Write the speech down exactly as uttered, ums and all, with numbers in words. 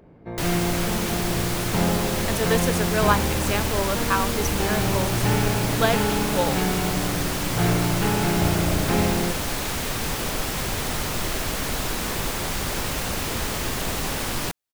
And so this is a real life example of how his miracles led people